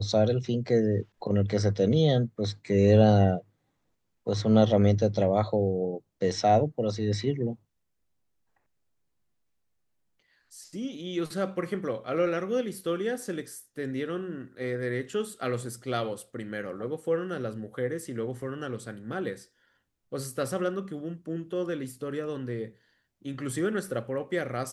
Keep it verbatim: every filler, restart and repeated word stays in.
usar el fin que, con el que se tenían, pues que era pues una herramienta de trabajo pesado, por así decirlo. Sí, y o sea, por ejemplo, a lo largo de la historia se le extendieron eh, derechos a los esclavos primero, luego fueron a las mujeres y luego fueron a los animales. O sea, estás hablando que hubo un punto de la historia donde inclusive nuestra propia raza